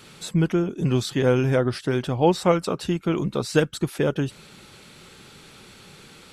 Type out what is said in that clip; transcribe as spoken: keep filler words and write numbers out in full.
Lebensmittel, industriell hergestellte Haushaltsartikel und das selbstgefertigte